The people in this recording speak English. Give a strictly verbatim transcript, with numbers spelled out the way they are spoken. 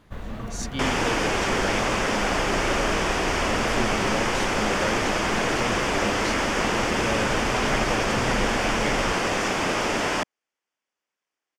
Ski